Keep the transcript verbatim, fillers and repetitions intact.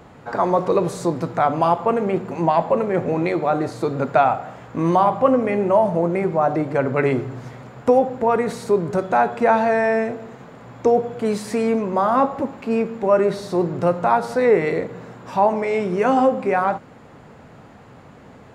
का मतलब शुद्धता, मापन में मापन में होने वाली शुद्धता, मापन में न होने वाली गड़बड़ी। तो परिशुद्धता क्या है? तो किसी माप की परिशुद्धता से हमें यह ज्ञात